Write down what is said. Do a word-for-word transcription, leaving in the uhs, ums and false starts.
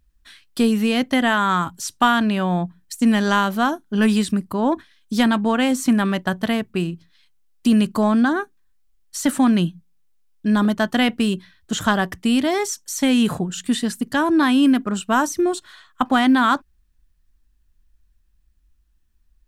και ιδιαίτερα σπάνιο στην Ελλάδα, λογισμικό, για να μπορέσει να μετατρέπει την εικόνα σε φωνή. Να μετατρέπει τους χαρακτήρες σε ήχους και ουσιαστικά να είναι προσβάσιμος από ένα άτομο.